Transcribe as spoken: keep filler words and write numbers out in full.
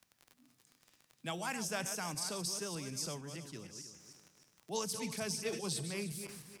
Now, why does that sound so silly and so ridiculous? Well, it's because it was made